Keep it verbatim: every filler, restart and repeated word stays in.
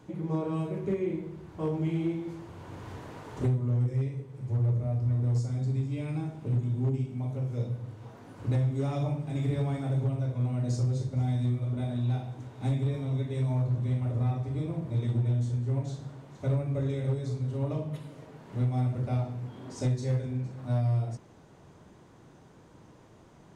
പ്രിയമുള്ളവരെ, ഇപ്പോൾ പ്രാർത്ഥനയുടെ അവസാനിച്ചിരിക്കുകയാണ്. ഒരിക്കൽ കൂടി മക്കൾക്ക് വിവാഹം അനുഗ്രഹമായി നടക്കുവാൻ തക്കവണ്ണം സർവശക്തനായ ദൈവം തമ്പുരാൻ എല്ലാ അനുഗ്രഹം നൽകട്ടെ എന്ന് ഓർത്ത് പ്രത്യേകമായിട്ട് പ്രാർത്ഥിക്കുന്നു. നെല്ലിക്കുന്നിൽ സെന്റ് ജോൺസ് കരുവൻപള്ളിയുടെ വയെ സംബന്ധിച്ചോളം ബഹുമാനപ്പെട്ട സൈച്ചേട്ടൻ